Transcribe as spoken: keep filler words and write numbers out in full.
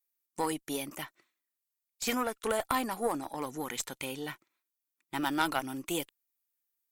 Voi pientä. Sinulle tulee aina huono olo vuoristoteillä. Nämä Naganon tiet